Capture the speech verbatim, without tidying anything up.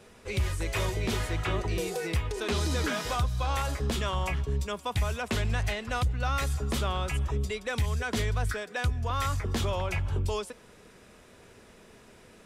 Easy go, easy go, easy. So don't you ever fall, no. No for fall a friend, I end up lost. Stars, dig them on a grave, I set them one goal. Both